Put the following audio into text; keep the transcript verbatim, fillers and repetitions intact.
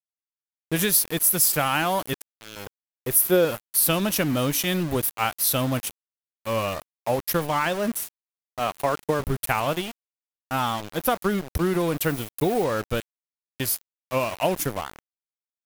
They're just, it's the style, it's, it's the, so much emotion with uh, so much uh, ultra-violence, uh, hardcore brutality. Um, it's not br- brutal in terms of gore, but just uh, ultra-violent.